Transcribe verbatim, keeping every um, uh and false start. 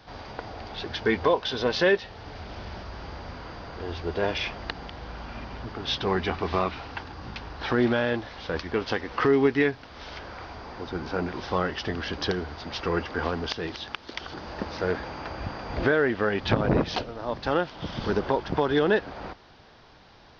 Six speed box, as I said. There's the dash. We've got storage up above. Three man, so if you've got to take a crew with you, comes with its own little fire extinguisher too, and some storage behind the seats. So very very tiny seven and a half tonner with a box body on it.